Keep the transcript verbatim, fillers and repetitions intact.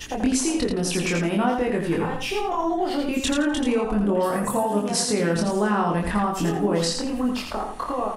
Be seated, Mister Germain, I beg of you. He turned to the open door and called up the stairs in a loud and confident voice.